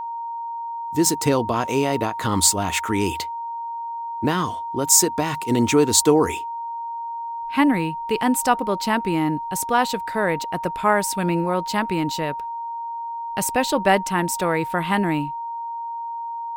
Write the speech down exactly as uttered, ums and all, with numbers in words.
Visit talebotai.com slash create. Now, let's sit back and enjoy the story. Henry, the Unstoppable Champion, a splash of courage at the Para Swimming World Championship. A special bedtime story for Henry.